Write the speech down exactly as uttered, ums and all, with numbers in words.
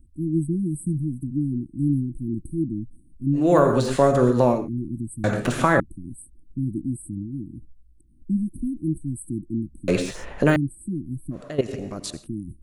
It was now sometimes the room leaning upon the table, and more was farther along on the other side of the fireplace, near the eastern wall. I was quite interested in the place, and I am sure I felt anything but secure.